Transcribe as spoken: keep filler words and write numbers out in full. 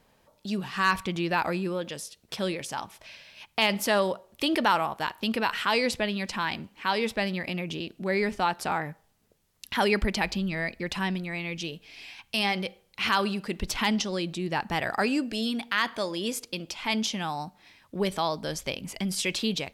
You have to do that or you will just kill yourself. And so think about all of that. Think about how you're spending your time, how you're spending your energy, where your thoughts are, how you're protecting your, your time and your energy, and how you could potentially do that better. Are you being at the least intentional with all of those things and strategic?